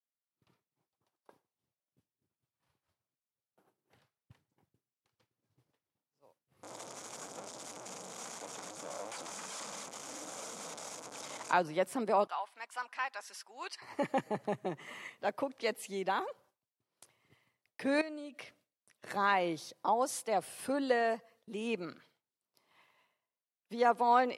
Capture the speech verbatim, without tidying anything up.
So. Also jetzt haben wir eure Aufmerksamkeit, das ist gut. Da guckt jetzt jeder. Königreich, aus der Fülle leben. Wir wollen